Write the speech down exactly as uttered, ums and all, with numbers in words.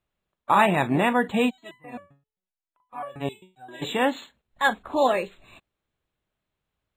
I have never tasted them. Are they delicious? Of course.